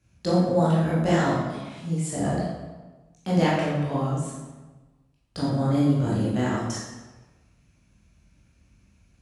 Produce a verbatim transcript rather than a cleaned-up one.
"Don't want her about," he said, and after a pause, "Don't want anybody about."